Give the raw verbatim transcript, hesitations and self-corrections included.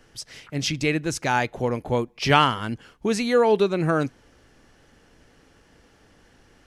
And she dated this guy, quote unquote, John, who was a year older than her.